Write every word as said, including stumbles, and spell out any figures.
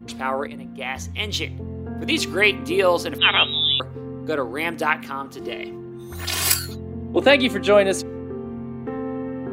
horsepower in a gas engine. For these great deals and go to ram dot com today. Well, thank you for joining us.